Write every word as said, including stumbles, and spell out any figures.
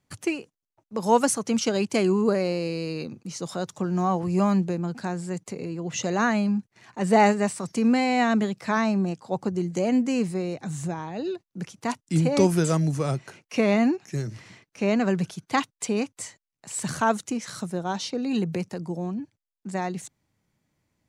רוב הסרטים שראיתי היו, אני זוכרת קולנוע אוריון במרכז ירושלים, אז זה, זה הסרטים האמריקאים, קרוקודיל דנדי, אבל בכיתה ט' עם טוב ורע מובהק. כן, כן. כן, אבל בכיתה ט' סחבתי חברה שלי לבית אגרון, זה היה לפני,